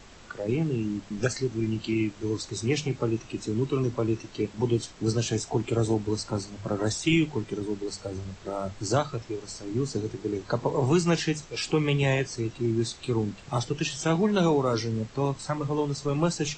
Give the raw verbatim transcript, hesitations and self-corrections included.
краіны, і даследавальнікі беларускай знешняй палітыкі ці ўнутранай палітыкі будуць вызначаць, колькі разоў было сказано пра Расію, колькі разоў было сказано пра Захад, Еўрасаюз і гэтак далей. Каб вызначыць, што мяняецца, якія ёсць кірункі. А што тычыцца агульнага ўражання, то самы галоўны свой месседж